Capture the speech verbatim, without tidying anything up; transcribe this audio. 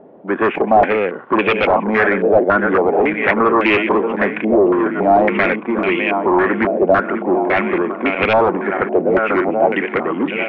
விசேஷமாக பிரதமர் அம்மையார் இந்திரா காந்தி அவர்கள் தமிழருடைய பிரச்சனைக்கு ஒரு நியாயமான தீர்வை ஒருமித்த நாட்டுக்கு காண்பதற்கு நிராகரிக்கப்பட்ட முயற்சிகளின் அடிப்படையில்